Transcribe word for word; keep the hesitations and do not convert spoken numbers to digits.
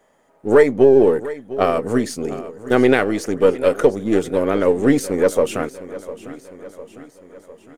Ray Borg uh, recently. I mean, not recently, but a couple years ago. And I know recently, that's what I was trying to say.